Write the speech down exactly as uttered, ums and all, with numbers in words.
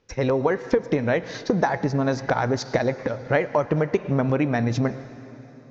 hello world fifteen, right? So that is known as garbage collector, right? Automatic memory management